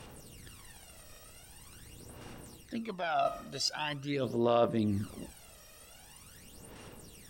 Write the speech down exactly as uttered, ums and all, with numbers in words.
Think about this idea of loving.